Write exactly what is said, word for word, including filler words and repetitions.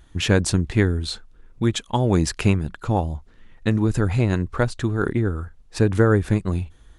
shed some tears, which always came at call, and with her hand pressed to her ear, said very faintly,